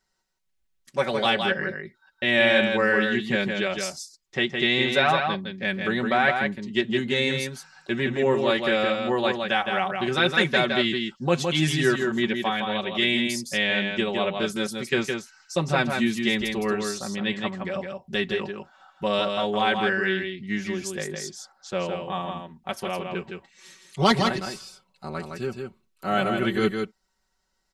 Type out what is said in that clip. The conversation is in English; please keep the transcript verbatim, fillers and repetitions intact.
like a like library, library, and, and where, where you can, you can just take games out and, and, and bring them back and, and get new games. games. It'd be, It'd be more, more like, like a, more like, like that, that route, because, because I think that would be much easier for me to find a lot of games and get a lot of business, because, because sometimes, sometimes used game stores, I mean, they come and go. They do. But a library usually stays. So um, that's what I would do. I like it. Nice. I like it too. All right, I'm going to go